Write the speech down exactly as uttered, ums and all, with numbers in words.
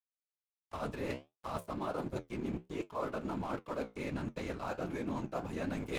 ಆದ್ರೆ ಆ ಸಮಾರಂಭಕ್ಕೆ ನಿಮ್ ಕೇಕ್ ಆರ್ಡರ್ ನ ಮಾಡ್ಕೊಡಕ್ಕೆ ನನ್ ಕೈಯಲ್ಲಿ ಆಗಲ್ವೇನೋ ಅಂತ ಭಯ ನಂಗೆ.